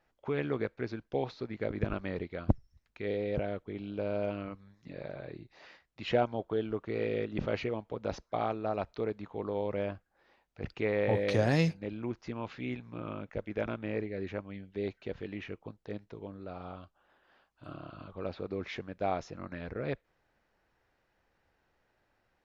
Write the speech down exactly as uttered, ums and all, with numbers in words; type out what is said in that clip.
quello che ha preso il posto di Capitan America, che era quel, eh, diciamo, quello che gli faceva un po' da spalla l'attore di colore, Ok. perché nell'ultimo film eh, Capitan America, diciamo, invecchia felice e contento con la, eh, con la sua dolce metà, se non erro, e